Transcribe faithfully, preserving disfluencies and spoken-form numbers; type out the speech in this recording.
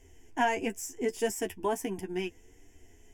Uh, it's it's just such a blessing to make